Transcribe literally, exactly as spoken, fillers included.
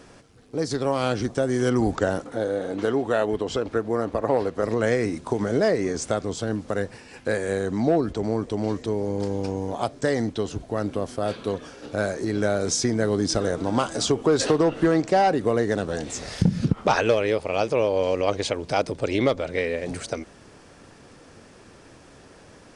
Lei si trova nella città di De Luca, eh, De Luca ha avuto sempre buone parole per lei, come lei è stato sempre eh, molto molto molto attento su quanto ha fatto eh, il sindaco di Salerno, ma su questo doppio incarico lei che ne pensa? Beh, allora io fra l'altro l'ho anche salutato prima perché giustamente